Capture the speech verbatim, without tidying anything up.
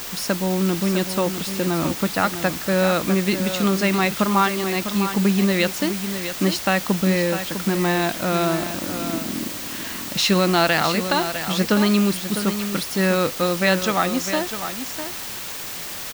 sebou nebo něco, prostě nevím, foťák, tak mě většinou zajímají formálně nějaké jakoby jiné věci, než ta jakoby, řekneme, šílená realita, že to není můj způsob prostě vyjadřování se.